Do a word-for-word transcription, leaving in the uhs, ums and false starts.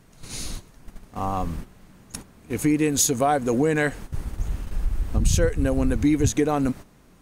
Um, if he didn't survive the winter, I'm certain that when the Beavers get on the